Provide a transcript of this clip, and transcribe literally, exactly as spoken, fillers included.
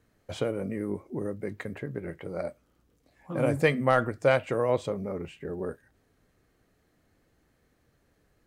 said, and you were a big contributor to that. Well, and I think Margaret Thatcher also noticed your work.